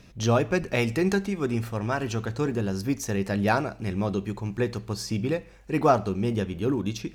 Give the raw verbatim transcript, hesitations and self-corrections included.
Joypad è il tentativo di informare i giocatori della Svizzera italiana nel modo più completo possibile riguardo media videoludici